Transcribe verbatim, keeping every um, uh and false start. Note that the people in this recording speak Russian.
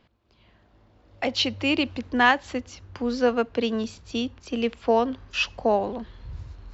а четыре пятнадцать бузова принести телефон в школу